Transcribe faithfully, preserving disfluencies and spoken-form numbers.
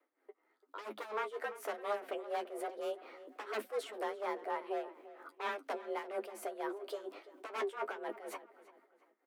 Archaeological survey of India کے ذریعے تحفظ شدہ یادگار ہے اور تمل ناڈو کے سیاحوں کی توجہ کا مرکز ہے۔